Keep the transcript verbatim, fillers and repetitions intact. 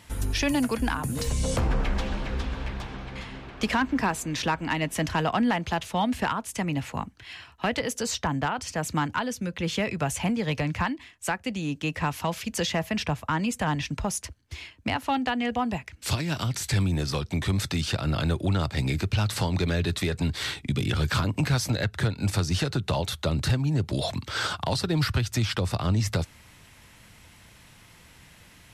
Schönen guten Abend. Die Krankenkassen schlagen eine zentrale Online-Plattform für Arzttermine vor. Heute ist es Standard, dass man alles Mögliche übers Handy regeln kann, sagte die G K V-Vizechefin Stoff Anis der Rheinischen Post. Mehr von Daniel Bornberg. Freie Arzttermine sollten künftig an eine unabhängige Plattform gemeldet werden. Über ihre Krankenkassen-App könnten Versicherte dort dann Termine buchen. Außerdem spricht sich Stoff Anis dafür